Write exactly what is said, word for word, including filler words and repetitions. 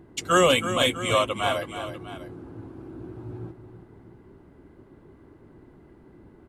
Screwing might be automatic.